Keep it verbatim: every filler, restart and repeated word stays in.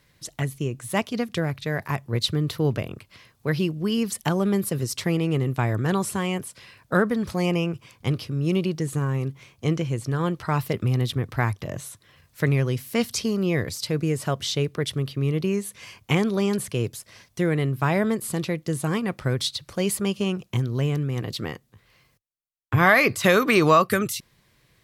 as the executive director at Richmond Tool Bank, where he weaves elements of his training in environmental science, urban planning, and community design into his nonprofit management practice. For nearly fifteen years, Toby has helped shape Richmond communities and landscapes through an environment-centered design approach to placemaking and land management. All right, Toby, welcome to